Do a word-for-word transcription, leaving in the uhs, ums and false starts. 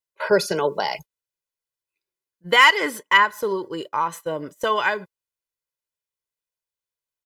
personal way. That is absolutely awesome. So I